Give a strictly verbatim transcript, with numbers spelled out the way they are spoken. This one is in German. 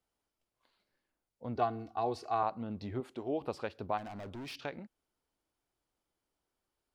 Und dann ausatmen, die Hüfte hoch, das rechte Bein einmal durchstrecken.